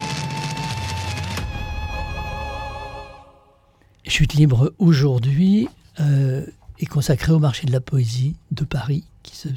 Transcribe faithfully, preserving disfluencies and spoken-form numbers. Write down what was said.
Chute libre aujourd'hui euh, est consacrée au marché de la poésie de Paris qui se